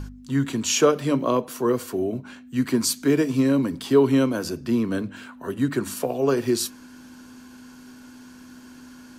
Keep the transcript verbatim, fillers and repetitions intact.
You can shut him up for a fool. You can spit at him and kill him as a demon, or you can fall at his